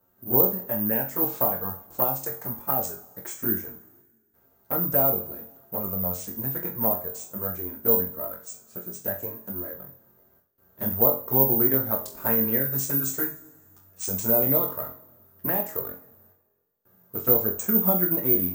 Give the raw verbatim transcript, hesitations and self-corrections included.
Wood and natural fiber plastic composite extrusion. Undoubtedly, one of the most significant markets emerging in building products, such as decking and railing. And what global leader helped pioneer this industry? Cincinnati Milacron, naturally. With over two hundred eighty